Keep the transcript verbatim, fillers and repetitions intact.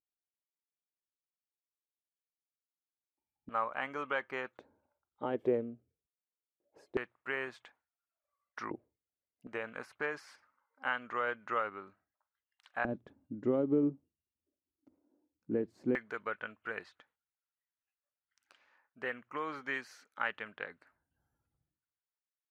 Now angle bracket, item, state pressed, true. Then space, Android drawable. Add drawable. Let's select the button pressed. Then close this item tag.